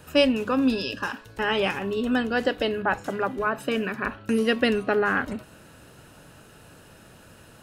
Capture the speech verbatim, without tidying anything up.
เส้นก็มีค่ะอ่าอย่างอันนี้มันก็จะเป็นบัตรสำหรับวาดเส้นนะคะอันนี้จะเป็นตาราง